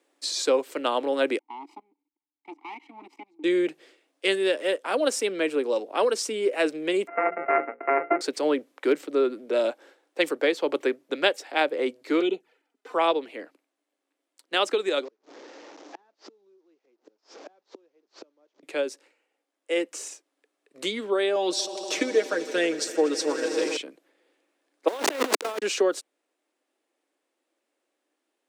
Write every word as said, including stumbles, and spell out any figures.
so phenomenal, and that'd be awesome. Because I actually want to see this dude, in the, I want to see him major league level. I want to see as many. It's only good for the the thing for baseball, but the the Mets have a good problem here. Now let's go to the ugly. Absolutely hate this. Absolutely hate it so much because it derails two different things for this organization. The Los Angeles Dodgers shortstop